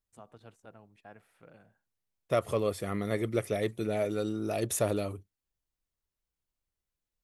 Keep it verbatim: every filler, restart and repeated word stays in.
تسعتاشر سنة ومش عارف آه، طب خلاص يا عم، انا اجيب لك لعيب، لا- لا- لعيب سهل قوي.